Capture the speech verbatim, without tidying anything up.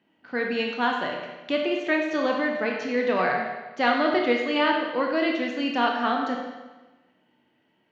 Caribbean classic. Get these drinks delivered right to your door. Download the Drizzly app or go to drizzly dot com to